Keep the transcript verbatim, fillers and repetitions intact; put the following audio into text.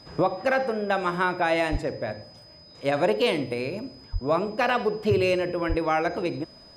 వక్రతుండ మహాకాయ అని చెప్పారు. ఎవరికి అంటే వంకర బుద్ధి లేనటువంటి వాళ్లకు విజ్ఞ